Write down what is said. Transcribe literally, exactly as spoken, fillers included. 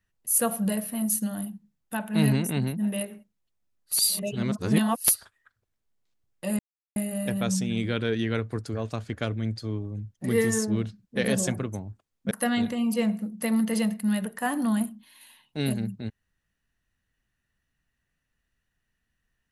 Self-defense, não é? Para aprender a Uhum, se uhum. defender. É Bem, uma mas, bem óbvio. é pá, assim, e agora, e agora Portugal está a ficar muito, muito inseguro. É, é sempre bom. Porque também É. tem gente, tem muita gente que não é de cá, não é? Uhum, uhum.